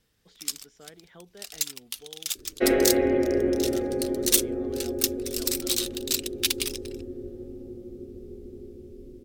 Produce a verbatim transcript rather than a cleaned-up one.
Student Society held their annual ball.